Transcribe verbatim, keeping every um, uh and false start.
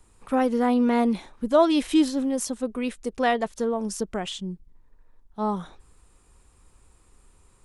cried the dying man, with all the effusiveness of a grief declared after long suppression. "Ah,